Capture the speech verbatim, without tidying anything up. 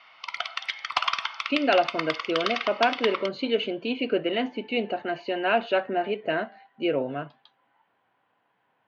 Fin dalla fondazione fa parte del consiglio scientifico dell'Institut International Jacques Maritain di Roma.